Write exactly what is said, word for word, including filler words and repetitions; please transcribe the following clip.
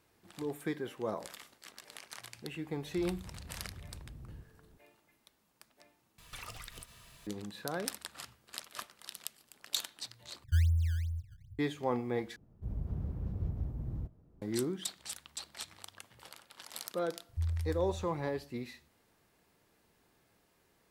will fit as well. As you can see, inside. This one makes use, but it also has these